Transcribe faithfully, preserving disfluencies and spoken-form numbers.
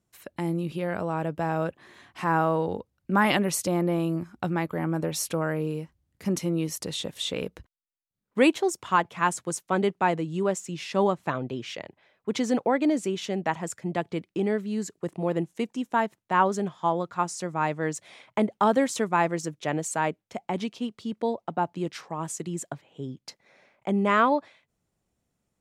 And you hear a lot about how my understanding of my grandmother's story continues to shift shape. Rachel's podcast was funded by the U S C Shoah Foundation, which is an organization that has conducted interviews with more than fifty-five thousand Holocaust survivors and other survivors of genocide to educate people about the atrocities of hate. And now